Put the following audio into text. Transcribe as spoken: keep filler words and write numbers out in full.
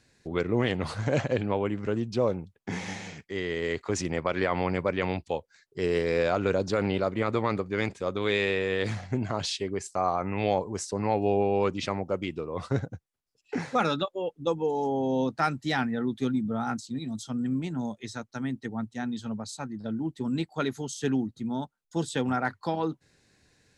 o perlomeno è il nuovo libro di Johnny, e così ne parliamo, ne parliamo un po'. E allora Johnny, la prima domanda ovviamente, da dove nasce questa nuo- questo nuovo, diciamo, capitolo? Guarda, dopo, dopo tanti anni dall'ultimo libro, anzi io non so nemmeno esattamente quanti anni sono passati dall'ultimo, né quale fosse l'ultimo, forse è una raccolta